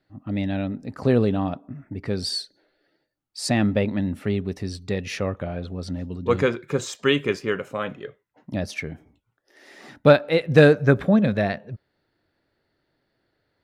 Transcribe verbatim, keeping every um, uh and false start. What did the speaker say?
I mean, I don't. Clearly not, because Sam Bankman-Fried with his dead shark eyes wasn't able to do well, cause, it. Because Spreak is here to find you. That's true. But it, the the point of that